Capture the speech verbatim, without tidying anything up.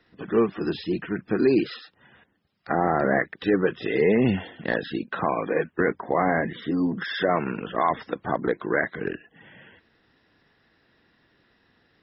to go for the secret police. Our activity, as he called it, required huge sums off the public record.